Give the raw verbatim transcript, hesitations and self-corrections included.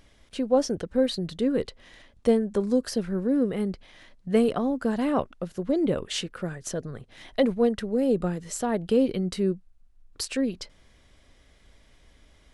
She wasn't the person to do it. Then the looks of her room, and they all got out of the window, she cried suddenly, and went away by the side gate into street.